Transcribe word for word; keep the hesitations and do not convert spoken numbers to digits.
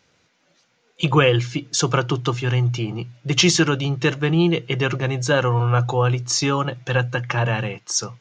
I guelfi, soprattutto fiorentini, decisero di intervenire ed organizzarono una coalizione per attaccare Arezzo.